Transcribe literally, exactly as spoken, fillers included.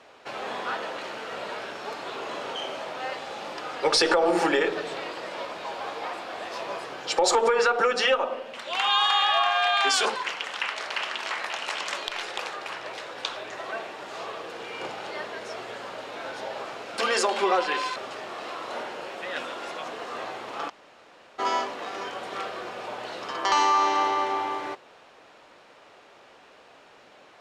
Donc c'est quand vous voulez. Je pense qu'on peut les applaudir. Et surtout... tous les encourager.